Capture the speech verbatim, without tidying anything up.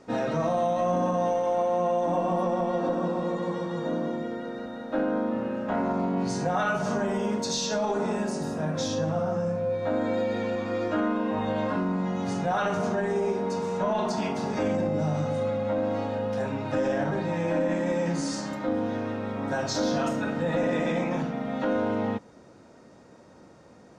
at all. He's not afraid to show his affection. He's not afraid to fall deeply in love. And there it is, that's just the thing.